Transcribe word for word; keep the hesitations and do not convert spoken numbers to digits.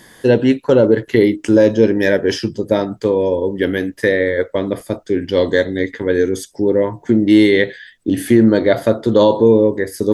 Da piccola perché Heath Ledger mi era piaciuto tanto, ovviamente, quando ha fatto il Joker nel Cavaliere Oscuro, quindi il film che ha fatto dopo, che è stato